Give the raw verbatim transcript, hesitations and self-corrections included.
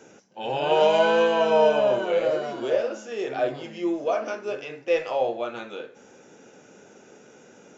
Oh, very well said. I give you one hundred and ten or one hundred.